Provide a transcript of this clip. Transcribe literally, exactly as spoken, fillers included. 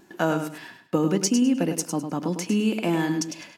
of boba tea, but it's called bubble tea. And